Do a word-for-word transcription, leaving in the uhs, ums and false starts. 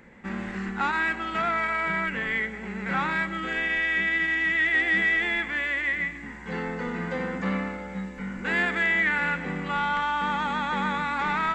I'm learning, I'm leaving, living and